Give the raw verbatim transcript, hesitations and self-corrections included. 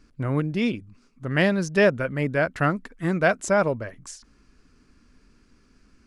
No, indeed. The man is dead that made that trunk and that saddlebags.